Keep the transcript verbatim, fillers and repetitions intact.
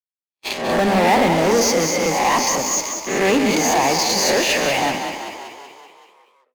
When Loretta notices his absence, Brady decides to search for him.